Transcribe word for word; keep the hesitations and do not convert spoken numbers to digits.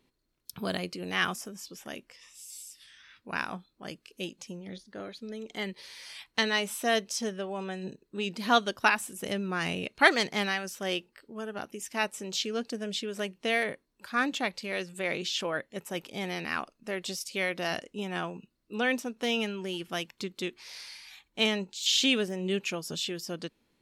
what I do now. So this was like, wow, like eighteen years ago or something. And, and I said to the woman, we held the classes in my apartment, and I was like, what about these cats? And she looked at them. She was like, their contract here is very short. It's like in and out. They're just here to, you know, learn something and leave, like do, do. And she was in neutral. So she was so, de-